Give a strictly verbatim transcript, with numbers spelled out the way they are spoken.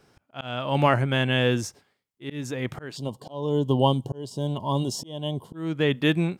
Uh, Omar Jimenez is a person of color, the one person on the C N N crew they didn't